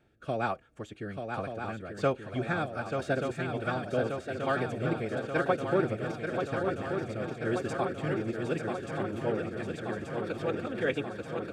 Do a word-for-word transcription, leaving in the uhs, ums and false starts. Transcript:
call out for securing call out, collective land rights. So you have a set of sustainable development goals and targets and indicators that are quite supportive of this. That are quite supportive of this. So there is this opportunity, at least politically, to move forward. So the commentary, I think,